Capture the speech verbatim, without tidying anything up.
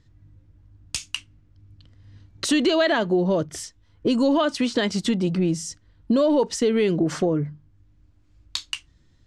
Today weather go hot. E go hot reach ninety-two degrees. No hope say rain go fall.